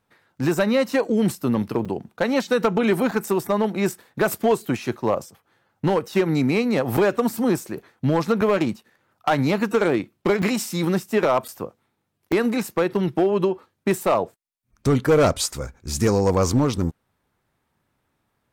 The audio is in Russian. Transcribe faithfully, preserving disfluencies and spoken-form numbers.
для занятия умственным трудом. Конечно, это были выходцы в основном из господствующих классов, но, тем не менее, в этом смысле можно говорить о некоторой прогрессивности рабства. Энгельс по этому поводу писал: «Только рабство сделало возможным